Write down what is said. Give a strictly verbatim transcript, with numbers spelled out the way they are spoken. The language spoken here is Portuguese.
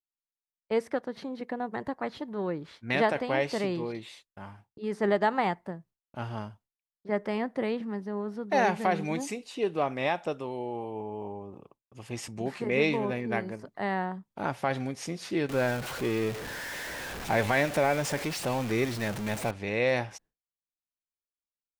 Esse que eu tô te indicando é o MetaQuest dois. Já tenho MetaQuest três. dois, tá. Isso, ele é da Meta. Aham. Já tenho três, mas eu uso É, dois faz muito ainda. sentido. A meta do, do Do Facebook mesmo, Facebook, né? Da- isso. É. Ah, faz muito sentido, é, porque aí vai entrar nessa questão deles, né? Do metaverso.